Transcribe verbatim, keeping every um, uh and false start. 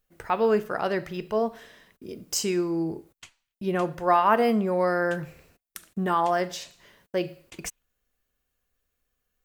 probably for other people, to, you know, broaden your knowledge, like